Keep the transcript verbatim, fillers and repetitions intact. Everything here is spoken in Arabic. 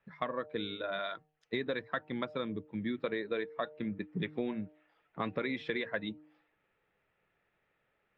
يحرك ال يقدر يتحكم مثلا بالكمبيوتر، يقدر يتحكم بالتليفون عن طريق الشريحة دي.